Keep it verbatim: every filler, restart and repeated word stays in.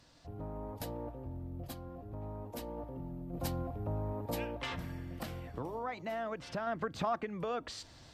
Right now, it's time for Talking Books.